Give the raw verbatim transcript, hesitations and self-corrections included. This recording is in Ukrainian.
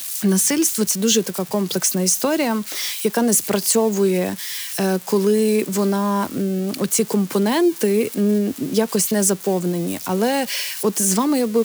Насильство – це дуже така комплексна історія, яка не спрацьовує, коли вона, оці компоненти якось не заповнені. Але от з вами я би